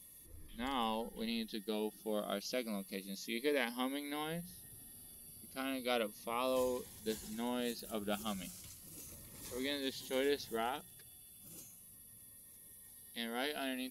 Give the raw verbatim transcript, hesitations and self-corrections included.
Now we need to go for our second location. So you hear that humming noise? You kind of got to follow the noise of the humming. So we're going to destroy this rock. And right underneath